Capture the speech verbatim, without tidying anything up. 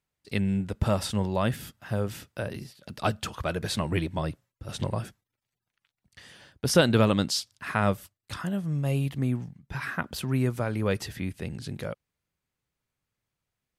in the personal life have, uh, I'd talk about it, but it's not really my personal life. But certain developments have kind of made me perhaps reevaluate a few things and go,